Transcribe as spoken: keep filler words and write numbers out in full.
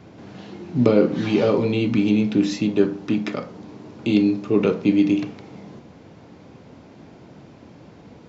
but we are only beginning to see the pickup in productivity